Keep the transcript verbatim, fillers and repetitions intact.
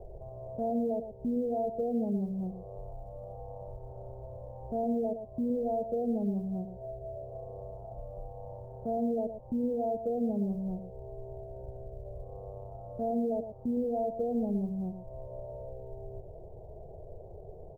ఓం లక్ష్మీవాసే నమః. ఓం లక్ష్మీవాసే నమః. ఓం లక్ష్మీవాసే నమః. ఓం లక్ష్మీవాసే నమః.